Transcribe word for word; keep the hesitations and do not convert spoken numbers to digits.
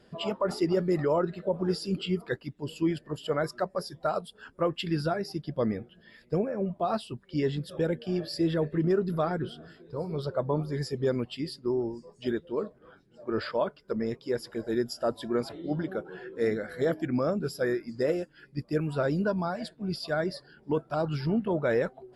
tinha parceria melhor do que com a Polícia Científica, que possui os profissionais capacitados para utilizar esse equipamento. Então é um passo que a gente espera que seja o primeiro de vários. Então nós acabamos de receber a notícia do diretor Grochoque, também aqui a Secretaria de Estado de Segurança Pública, é, reafirmando essa ideia de termos ainda mais policiais lotados junto ao GAECO,